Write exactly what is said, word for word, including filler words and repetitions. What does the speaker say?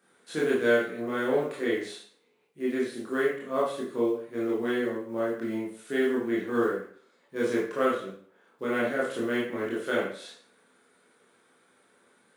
considered that, in my own case, it is a great obstacle in the way of my being favorably heard, as at present, when I have to make my defense.